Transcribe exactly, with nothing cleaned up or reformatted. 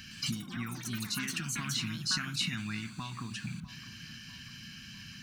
体由五节正方形镶嵌为包构成。